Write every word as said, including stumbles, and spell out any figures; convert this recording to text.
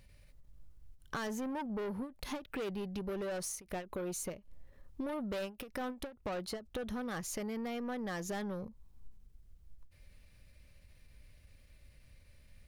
আজি মোক বহুত ঠাইত ক্ৰেডিট দিবলৈ অস্বীকাৰ কৰিছে। মোৰ বেংক একাউণ্টত পৰ্যাপ্ত ধন আছে নে নাই মই নাজানো।